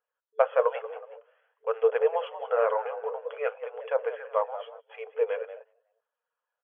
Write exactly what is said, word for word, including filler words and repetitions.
Pasa lo mismo. Cuando tenemos una reunión con un cliente, muchas veces vamos sin tener